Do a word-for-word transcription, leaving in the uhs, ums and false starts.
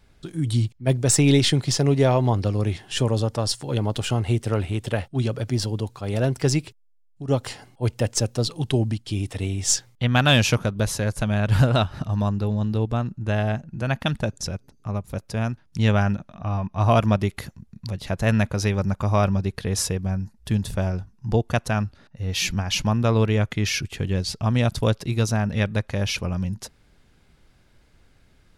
ügyi megbeszélésünk, hiszen ugye a Mandalori sorozat az folyamatosan hétről hétre újabb epizódokkal jelentkezik. Urak, hogy tetszett az utóbbi két rész? Én már nagyon sokat beszéltem erről a, a Mandó Mondóban, de, de nekem tetszett alapvetően. Nyilván a, a harmadik, vagy hát ennek az évadnak a harmadik részében tűnt fel Bo-Katan, és más mandaloriak is, úgyhogy ez amiatt volt igazán érdekes, valamint